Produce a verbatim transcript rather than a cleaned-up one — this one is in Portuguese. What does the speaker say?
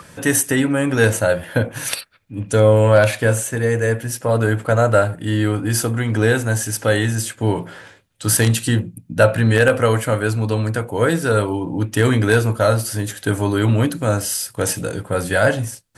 Testei o meu inglês, sabe? Então, acho que essa seria a ideia principal de eu ir pro Canadá. E, o- e sobre o inglês nesses países, tipo, tu sente que da primeira pra última vez mudou muita coisa? O, o teu inglês, no caso, tu sente que tu evoluiu muito com as, com as, cida- com as viagens?